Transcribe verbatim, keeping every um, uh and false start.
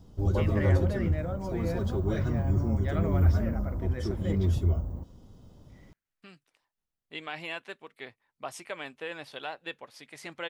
entregándole dinero al gobierno, pues ya no, ya no lo van a hacer a partir de esa fecha. Imagínate, porque básicamente Venezuela de por sí que siempre